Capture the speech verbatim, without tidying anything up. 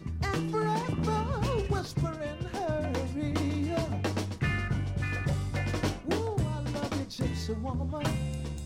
and forever whispering hurry. Ooh, I love you, gypsy woman.